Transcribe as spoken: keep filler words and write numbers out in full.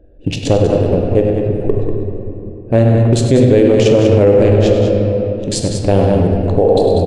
He started from head to foot, and Christian Bale was showing her affection. He sat down with the corpse